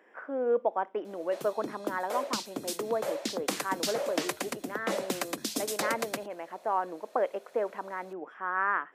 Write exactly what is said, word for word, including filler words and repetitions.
คือปกติหนูเป็นคนทำงานแล้วต้องฟังเพลงไปด้วยเฉยๆค่ะหนูก็เลยเปิด YouTube อีกหน้านึงแล้วอีกหน้านึงเนี่ยเห็นไหมคะจอหนูก็เปิด Excel ทำงานอยู่ค่ะ